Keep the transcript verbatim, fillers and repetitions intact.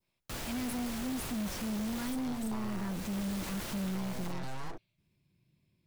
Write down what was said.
And as I listen to my memory about Danny after movies,